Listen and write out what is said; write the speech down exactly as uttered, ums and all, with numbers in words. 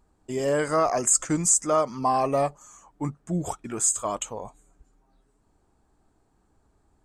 Karriere als Künstler, Maler und Buchillustrator.